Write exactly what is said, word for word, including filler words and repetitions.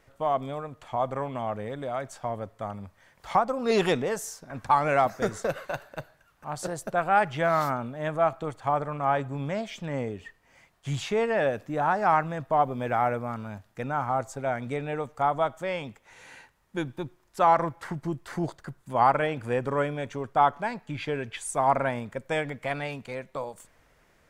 Բա մի օր թատրոն արել, այ ցավդ տանում։ Թատրոն եղել ես, ընդհանրապես։ Ասես տղա ջան, այն վաղտ որ թատրոն այգու մեջն էր, գիշերը դի այ Արմեն պապը մեր հարևանը գնա հարցրա, ընկերներով կհավաքվենք, ծառու թուփու թուղթ կվառենք, վեդրոյի մեջ որ տակնենք, գիշերը չսառենք, այդտեղ կգնենք երթով։